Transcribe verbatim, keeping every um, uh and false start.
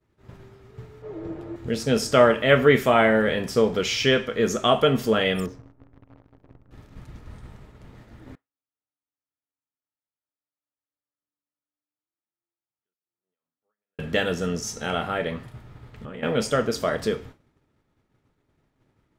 We're just gonna start every fire until the ship is up in flames. The denizens out of hiding. Oh yeah, I'm gonna start this fire too.